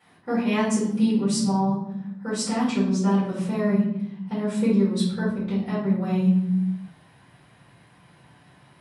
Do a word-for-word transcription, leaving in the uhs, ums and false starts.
Her hands and feet were small, her stature was that of a fairy, and her figure was perfect in every way.